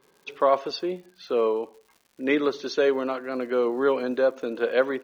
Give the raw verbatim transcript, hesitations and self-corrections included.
prophecy. So needless to say, we're not going to go real in depth into everything.